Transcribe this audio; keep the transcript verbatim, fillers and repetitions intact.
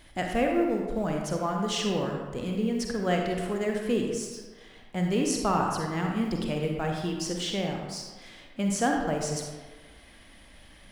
At favorable points along the shore, the Indians collected for their feasts, and these spots are now indicated by heaps of shells. In some places,